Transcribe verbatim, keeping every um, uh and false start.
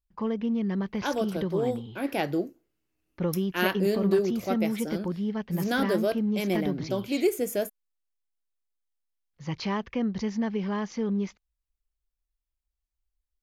Kolegyně na mateřských dovolených. Pro více informací se můžete podívat na stránky Města Dobříš. Začátkem března vyhlásil město